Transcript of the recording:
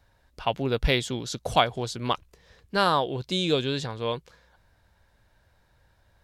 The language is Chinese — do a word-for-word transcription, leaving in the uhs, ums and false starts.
跑步的配速是快或是慢。那我第一个就是想说，